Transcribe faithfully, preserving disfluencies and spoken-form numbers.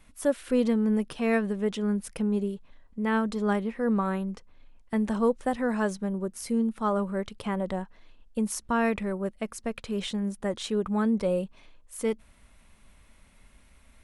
of freedom in the care of the Vigilance Committee now delighted her mind, and the hope that her husband would soon follow her to Canada inspired her with expectations that she would one day sit